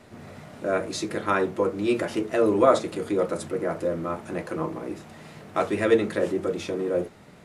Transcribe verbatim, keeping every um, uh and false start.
uh, i sicrhau bod ni'n gallu elwa, os liciwch chi, o'r datblygiadau yma yn economaidd. A dwi hefyd yn credu bod eisiau ni roi